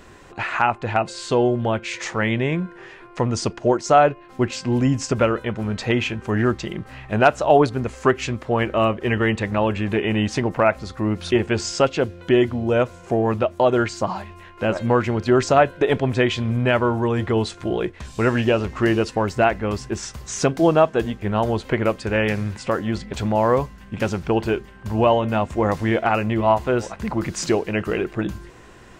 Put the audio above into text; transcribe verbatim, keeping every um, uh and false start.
have to have so much training from the support side, which leads to better implementation for your team. And that's always been the friction point of integrating technology to any single practice groups. If it's such a big lift for the other side that's right. merging with your side, the implementation never really goes fully. Whatever you guys have created as far as that goes is simple enough that you can almost pick it up today and start using it tomorrow. You guys have built it well enough where if we add a new office, I think we could still integrate it pretty